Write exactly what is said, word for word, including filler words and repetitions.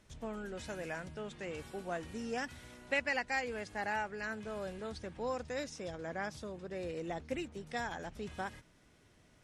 Con los adelantos de Cuba al Día. Pepe Lacayo estará hablando en los deportes, se hablará sobre la crítica a la FIFA